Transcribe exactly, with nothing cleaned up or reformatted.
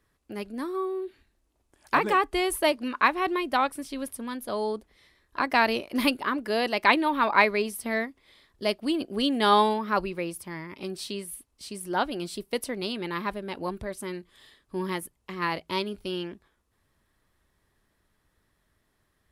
Like, no, I, I got this. Like, I've had my dog since she was two months old. I got it. Like, I'm good. Like, I know how I raised her. Like, we we know how we raised her, and she's she's loving, and she fits her name. And I haven't met one person who has had anything